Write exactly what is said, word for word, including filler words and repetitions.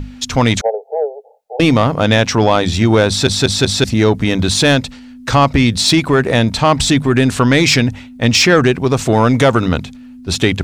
twenty twenty-three, Lima, a naturalized U S Ethiopian descent, copied secret and top-secret information and shared it with a foreign government. The State